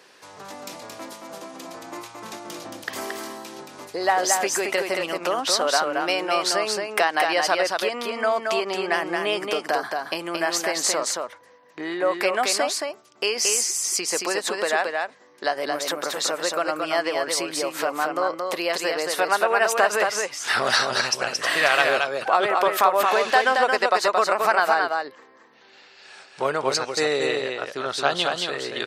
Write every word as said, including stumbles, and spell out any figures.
Las cinco y trece minutos, hora menos en Canarias. A ver, ¿quién no tiene una anécdota en un ascensor? Lo que no sé es si se puede superar la de nuestro profesor de Economía de bolsillo, Fernando Trías de Bes. Fernando, buenas tardes. Buenas tardes. A ver, por favor, cuéntanos lo que te pasó con Rafa Nadal. Bueno, pues, pues hace, hace unos años, años eh, yo